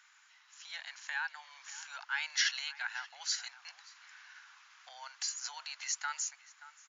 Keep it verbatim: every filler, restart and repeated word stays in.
vier Entfernungen für einen Schläger herausfinden und so die Distanzen